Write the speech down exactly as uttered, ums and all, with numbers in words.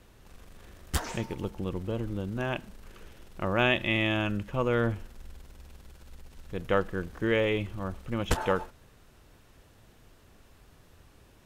Make it look a little better than that. Alright, and color, a darker gray, or pretty much a dark